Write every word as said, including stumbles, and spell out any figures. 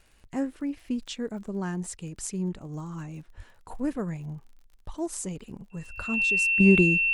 Every feature of the landscape seemed alive, quivering, pulsating with conscious beauty.